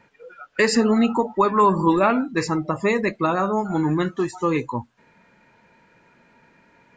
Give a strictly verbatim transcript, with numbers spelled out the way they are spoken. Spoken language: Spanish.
Es el único pueblo rural de Santa Fe declarado monumento histórico.